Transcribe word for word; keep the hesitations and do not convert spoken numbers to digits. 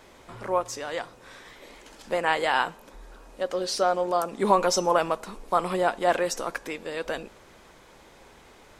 Ruotsia ja Venäjää. Ja tosissaan ollaan Juhon kanssa molemmat vanhoja järjestöaktiiveja, joten